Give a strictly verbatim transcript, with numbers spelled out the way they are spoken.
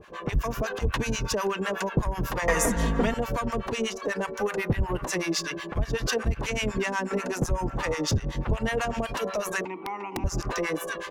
If I fuck your bitch, I would never come fast. Man, if I'm a bitch, then I put it in rotation. Mas eu tinha game, yeah, niggas on passion. Quando era uma two thousand, nem barra mais o teste.